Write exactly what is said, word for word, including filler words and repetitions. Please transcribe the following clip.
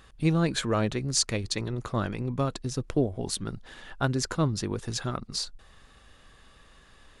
He likes riding, skating and climbing, but is a poor horseman, and is clumsy with his hands.